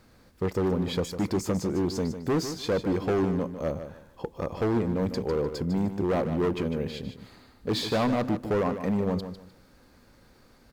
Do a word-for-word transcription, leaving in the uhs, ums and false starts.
Verse thirty-one, you shall speak to the sons of Israel, saying, this shall be a holy, uh, uh, holy anointing oil to me throughout your generation. It shall not be poured on anyone's